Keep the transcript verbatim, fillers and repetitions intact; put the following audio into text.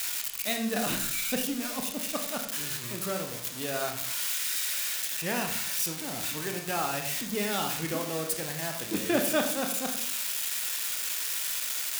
And, uh, you know, mm-hmm. incredible. Yeah. Yeah, so yeah. we're going to die. Yeah. We don't know what's going to happen, Dave.